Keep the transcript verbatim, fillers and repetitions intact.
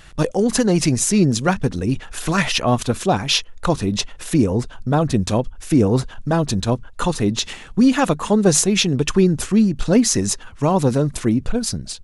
By alternating scenes rapidly, flash after flash, cottage, field, mountaintop, field, mountaintop, cottage, we have a conversation between three places rather than three persons.